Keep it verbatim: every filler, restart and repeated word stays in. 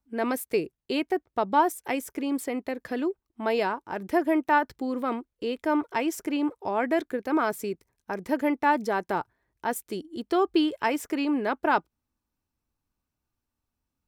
नमस्ते एतत् Pabbas ice cream centre खलु मया अर्धघण्टात् पूर्वम् एकम् ऐस् क्रीम् ओर्डर् कृतम् आसीत् अर्धघण्टा जाता अस्ति इतोपि ऐस् क्रीम् न प्राप्